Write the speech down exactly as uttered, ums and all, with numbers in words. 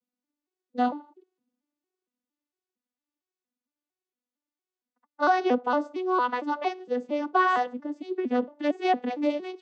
Não. Olha, eu posso te falar mais ou menos assim, o básico, simples, eu comecei a aprender.